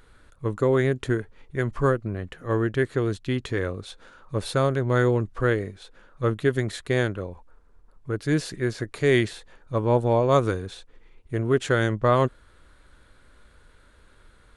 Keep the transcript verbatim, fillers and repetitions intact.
of going into impertinent or ridiculous details, of sounding my own praise, of giving scandal. But this is a case, above all others, in which I am bound